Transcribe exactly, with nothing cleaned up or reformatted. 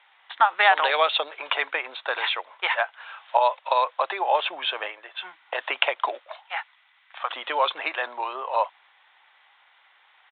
Snart hvert år. Som laver sådan en kæmpe installation. Ja. Ja. Og, og, og det er jo også usædvanligt, mm. at det kan gå. Ja. Fordi det er jo også en helt anden måde at